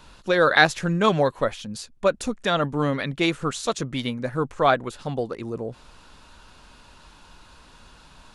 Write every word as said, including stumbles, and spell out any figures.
Blair asked her no more questions, but took down a broom and gave her such a beating that her pride was humbled a little.